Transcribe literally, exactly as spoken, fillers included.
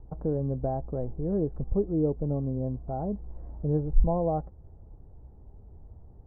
locker in the back right here. It is completely open on the inside, and there's a small locker